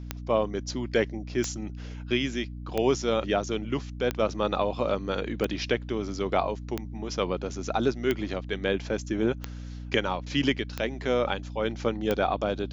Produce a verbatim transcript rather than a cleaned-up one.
mit Zudecken, Kissen, riesig große, ja so ein Luftbett, was man auch ähm, über die Steckdose sogar aufpumpen muss, aber das ist alles möglich auf dem Melt-Festival. Genau, viele Getränke. Ein Freund von mir, der arbeitet